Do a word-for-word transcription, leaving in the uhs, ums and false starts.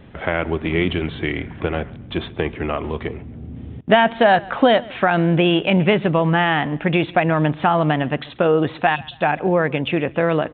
had with the agency, then I just think you're not looking. That's a clip from The Invisible Man, produced by Norman Solomon of exposed facts dot org and Judith Ehrlich.